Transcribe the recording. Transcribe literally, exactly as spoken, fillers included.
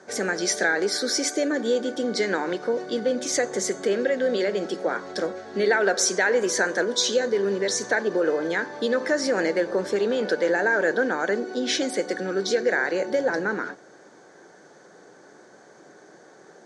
magistralis sul sistema di editing genomico il ventisette settembre duemilaventiquattro nell'aula absidale di Santa Lucia dell'Università di Bologna in occasione del conferimento della laurea d'onore in Scienze e Tecnologie Agrarie dell'Alma Mater.